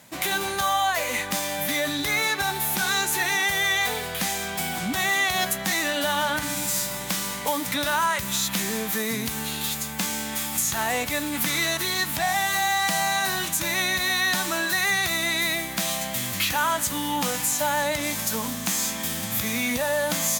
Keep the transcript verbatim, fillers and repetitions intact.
Neu, wir leben für Sieg mit Bilanz und Gleichgewicht. Zeigen wir die Welt im Licht. Karlsruhe zeigt uns, wie es